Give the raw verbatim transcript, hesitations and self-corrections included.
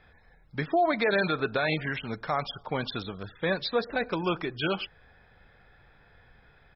Before we get into the dangers and the consequences of offense, let's take a look at just